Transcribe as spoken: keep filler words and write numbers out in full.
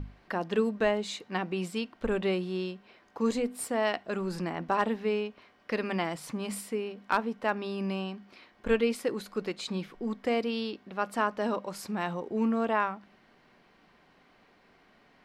Kadrůbež nabízí k prodeji kuřice různé barvy, krmné směsi a vitamíny. Prodej se uskuteční v úterý dvacátého osmého února.